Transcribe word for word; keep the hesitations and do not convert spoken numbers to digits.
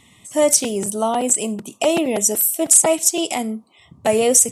Expertise lies in the areas of food safety and biosecurity.